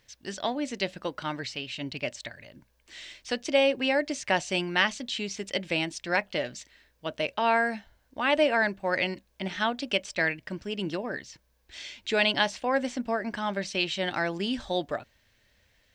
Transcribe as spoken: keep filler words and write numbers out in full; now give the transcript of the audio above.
is always a difficult conversation to get started. So today we are discussing Massachusetts Advanced Directives, what they are, why they are important, and how to get started completing yours. Joining us for this important conversation are Lee Holbrook.